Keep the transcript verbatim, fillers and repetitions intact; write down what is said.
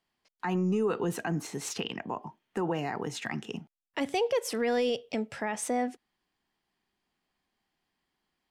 I knew it was unsustainable the way I was drinking. I think it's really impressive